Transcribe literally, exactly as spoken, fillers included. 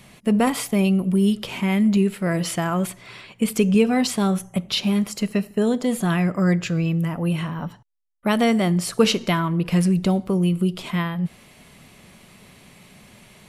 The best thing we can do for ourselves is to give ourselves a chance to fulfill a desire or a dream that we have, rather than squish it down because we don't believe we can.